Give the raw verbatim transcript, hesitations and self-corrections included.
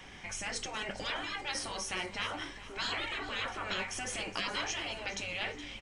Access to an on-web resource center, where we apply from accessing other training material